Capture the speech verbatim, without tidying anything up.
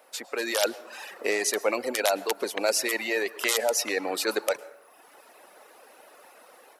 y predial, eh, se fueron generando pues una serie de quejas y denuncias de